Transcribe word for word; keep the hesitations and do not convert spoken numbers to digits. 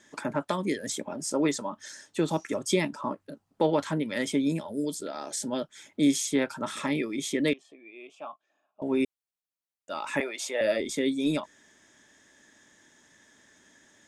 看它当地人喜欢吃，为什么？就是说比较健康，包括它里面的一些营养物质啊，什么一些可能含有一些类似于像维的，还有一些一些营养。